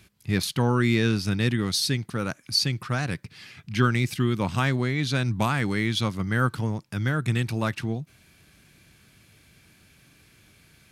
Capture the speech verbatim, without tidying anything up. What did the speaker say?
His story is an idiosyncratic journey through the highways and byways of American, American intellectual